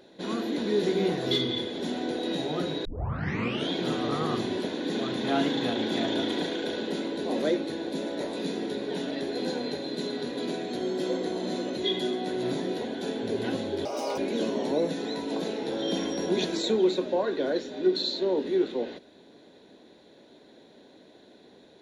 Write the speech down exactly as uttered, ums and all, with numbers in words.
काफी ब्यूटी के हैं और हाँ और प्यारी प्यारी कैंडल। ओ भाई wish the zoo was apart, guys. It looks so beautiful.